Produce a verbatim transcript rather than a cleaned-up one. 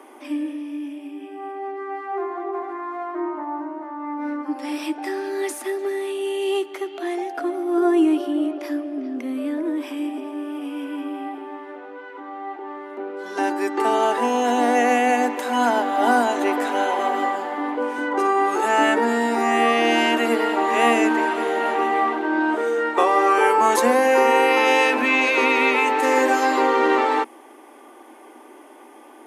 बहता समय एक पल को यही थम गया है, लगता है था लिखा तू है मेरे लिए, और मुझे